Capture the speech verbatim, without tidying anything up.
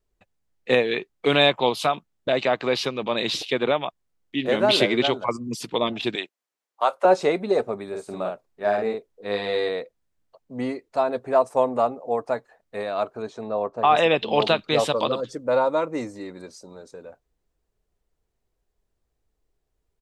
Ee, ön ayak olsam belki arkadaşlarım da bana eşlik eder ama bilmiyorum, bir Ederler, şekilde çok ederler. fazla nasip olan bir şey değil. Hatta şey bile yapabilirsin Mert. Yani e, bir tane platformdan ortak e, arkadaşınla ortak Aa evet, hesabın olduğu ortak bir hesap platformdan alıp açıp beraber de izleyebilirsin mesela.